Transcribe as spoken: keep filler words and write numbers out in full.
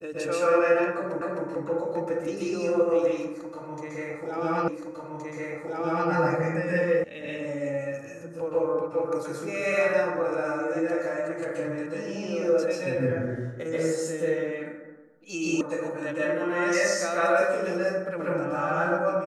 De hecho, era como, como, como un poco competitivo y como que jugaban, como que jugaban a la gente eh, por, por, por lo que sufrieran, por la vida académica que habían tenido, etcétera. Este, y te comenté una vez, cada vez que yo le preguntaba algo a